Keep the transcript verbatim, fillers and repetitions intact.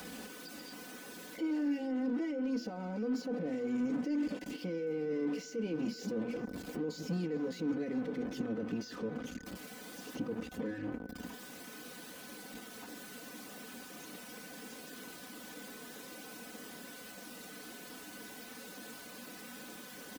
Eh, beh, Elisa, non saprei. Te che, che serie hai visto? Lo stile così magari un pochettino capisco. Tipo più bene.